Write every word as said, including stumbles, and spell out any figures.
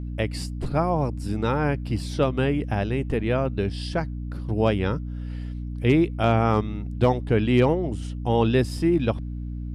extraordinaire qui sommeille à l'intérieur de chaque croyant. Et euh, donc, les onze ont laissé leur